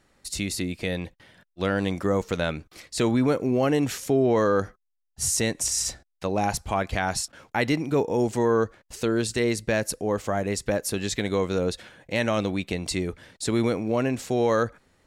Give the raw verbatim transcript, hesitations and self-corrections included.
too, so you can learn and grow for them. So we went one in four since the last podcast. I didn't go over Thursday's bets or Friday's bets, so just going to go over those, and on the weekend too. So we went one in four